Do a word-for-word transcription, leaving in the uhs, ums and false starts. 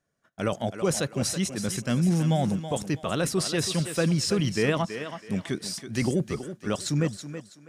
Alors en quoi ça consiste? Eh ben, c'est un mouvement donc, porté par l'association Famille Solidaire. Donc des groupes leur soumettent